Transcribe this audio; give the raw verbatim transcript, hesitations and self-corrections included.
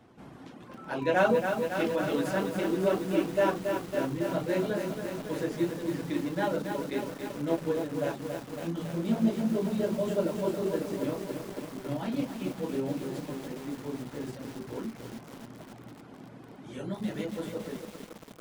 Al grado que cuando les han querido aplicar las mismas reglas, pues se sienten discriminadas porque no pueden dar. Y nos ponía un ejemplo muy hermoso a la foto del Señor. No hay equipo de hombres contra equipo de mujeres en fútbol. Y yo no me había puesto a pensar.